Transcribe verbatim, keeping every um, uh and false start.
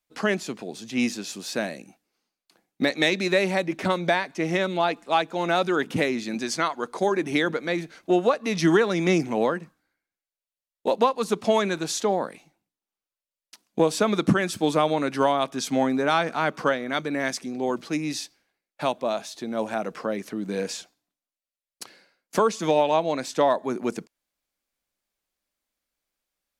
principles, Jesus was saying. Maybe they had to come back to him like, like on other occasions. It's not recorded here, but maybe, well, what did you really mean, Lord? What, what was the point of the story? Well, some of the principles I want to draw out this morning that I, I pray, and I've been asking, Lord, please help us to know how to pray through this. First of all, I want to start with, with the